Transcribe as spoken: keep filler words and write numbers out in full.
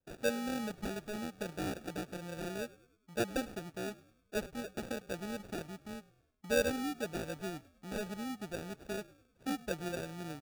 تسلي مخالفاني سرگرم دبر سمتو اصل اثر تغییر ثابتی دورانی تبارجو ناظرین کی جانب سے خوب تغییران ملن